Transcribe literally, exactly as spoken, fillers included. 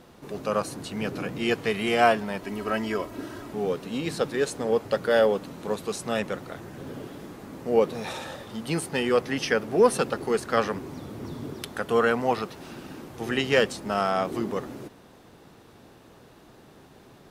полтора сантиметра, и это реально, это не вранье. Вот. И, соответственно, вот такая вот просто снайперка. Вот. Единственное ее отличие от босса, такое, скажем, которое может повлиять на выбор